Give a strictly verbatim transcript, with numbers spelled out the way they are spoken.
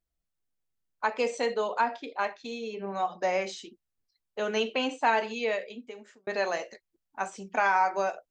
Aquecedor. Aqui, aqui no Nordeste, eu nem pensaria em ter um chuveiro elétrico, assim, para água